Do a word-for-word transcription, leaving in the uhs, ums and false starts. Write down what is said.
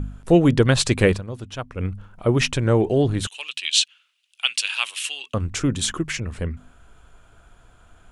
Before we domesticate another chaplain, I wish to know all his qualities and to have a full and true description of him.